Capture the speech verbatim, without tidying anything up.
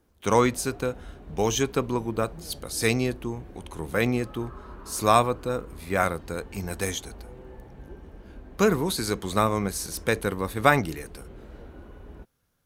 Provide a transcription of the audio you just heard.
Троицата, Божията благодат, спасението, откровението, славата, вярата и надеждата. Първо се запознаваме с Петър в Евангелията.